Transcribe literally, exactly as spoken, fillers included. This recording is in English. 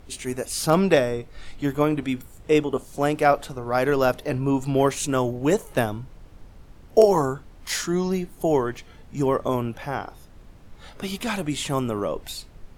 industry that someday you're going to be able to flank out to the right or left and move more snow with them, or truly forge your own path. But you got to be shown the ropes.